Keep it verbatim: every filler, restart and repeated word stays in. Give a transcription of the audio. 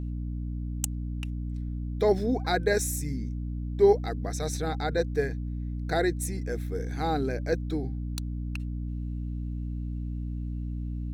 Tɔʋu aɖe si to agbasasra aɖe te, kaɖiti eve hã le eto.